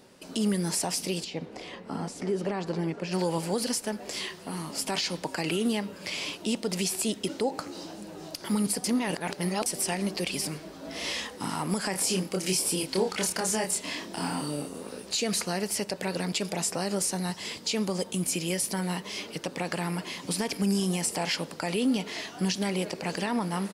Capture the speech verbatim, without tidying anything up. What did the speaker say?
Именно со встречи с гражданами пожилого возраста, старшего поколения и подвести итог муниципальной организации «Социальный туризм». Мы хотим подвести итог, рассказать, чем славится эта программа, чем прославилась она, чем была интересна она, эта программа, узнать мнение старшего поколения, нужна ли эта программа нам